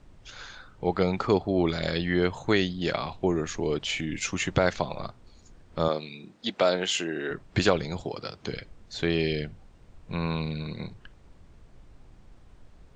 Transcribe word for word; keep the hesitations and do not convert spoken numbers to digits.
我跟客户来约会议啊，或者说去出去拜访啊，嗯，一般是比较灵活的，对，所以，嗯，